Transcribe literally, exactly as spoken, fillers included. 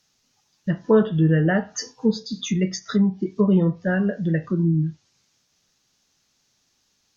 La pointe de la Latte constitue l'extrémité orientale de la commune.